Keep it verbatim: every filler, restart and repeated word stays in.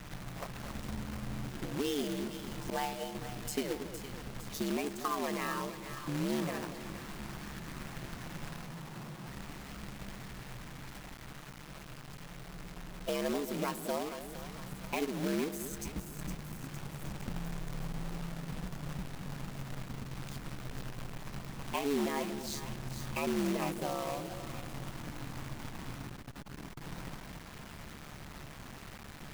We play two. Kimetala now. Nina. Animals rustle and roost. And nudge and nuzzle.